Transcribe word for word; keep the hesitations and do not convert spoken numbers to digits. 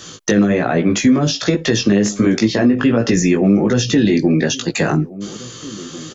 Der neue Eigentümer strebte schnellstmöglich eine Privatisierung oder Stilllegung der Strecke an.